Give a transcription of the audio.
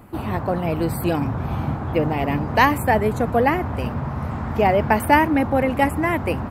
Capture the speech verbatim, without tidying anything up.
con la ilusión de una gran taza de chocolate que ha de pasarme por el gaznate.